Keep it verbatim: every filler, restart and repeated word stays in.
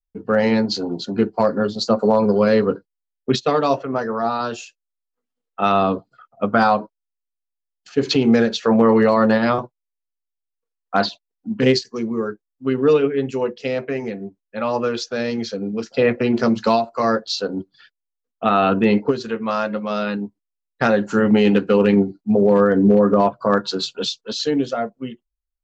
brands and some good partners and stuff along the way. But we started off in my garage, uh, about fifteen minutes from where we are now. I basically we were we really enjoyed camping and and all those things, and with camping comes golf carts, and uh, the inquisitive mind of mine kind of drew me into building more and more golf carts. As as, as soon as I we